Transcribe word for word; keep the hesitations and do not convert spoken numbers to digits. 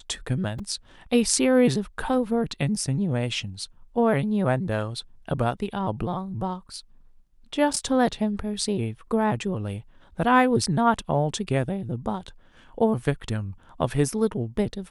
to commence a series of covert insinuations or innuendos about the oblong box, just to let him perceive gradually that I was not altogether the butt or victim of his little bit of